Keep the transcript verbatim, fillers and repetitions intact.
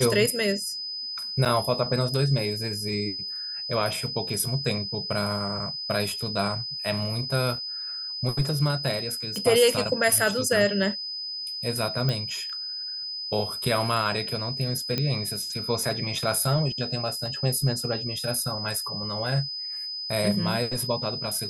Três meses. Não, falta apenas dois meses e eu acho pouquíssimo tempo para para estudar. É muita, muitas matérias que eles E teria que passaram para começar do estudar. zero, né? Exatamente. Porque é uma área que eu não tenho experiência. Se fosse administração, eu já tenho bastante conhecimento sobre administração, mas como não é, é Uhum. mais voltado para